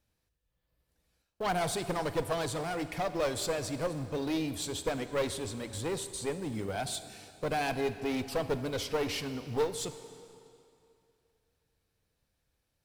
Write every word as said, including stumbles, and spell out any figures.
White House Economic Advisor Larry Kudlow says he doesn't believe systemic racism exists in the U S, but added the Trump administration will support